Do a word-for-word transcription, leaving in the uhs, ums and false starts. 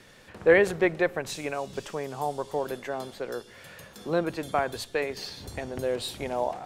There is a big difference, you know, between home recorded drums that are limited by the space, and then there's, you know,